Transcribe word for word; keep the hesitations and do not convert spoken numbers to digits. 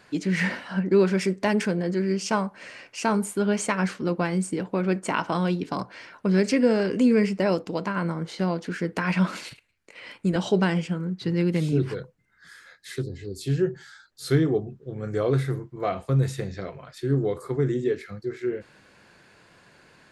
也就是如果说是单纯的就是上上司和下属的关系，或者说甲方和乙方，我觉得这个利润是得有多大呢？需要就是搭上你的后半生呢，觉得有点离谱。是的，是的，是的。其实，所以我们我们聊的是晚婚的现象嘛。其实我可不可以理解成就是